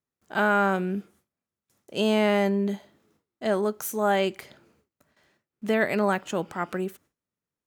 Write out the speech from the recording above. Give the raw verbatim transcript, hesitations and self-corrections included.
Um, and it looks like their intellectual property